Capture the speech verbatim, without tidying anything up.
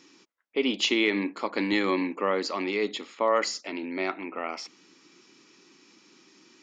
Hedychium coccineum grows on the edge of forests and in mountain grasses.